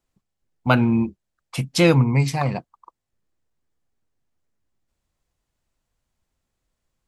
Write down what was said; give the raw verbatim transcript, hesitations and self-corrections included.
มันเท็กเจอร์มันไม่ใช่ละ